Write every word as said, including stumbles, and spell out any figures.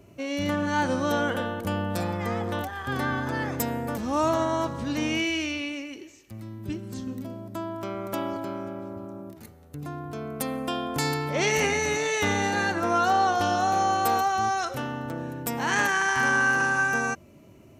In other words, oh, please be true. In other words, ah.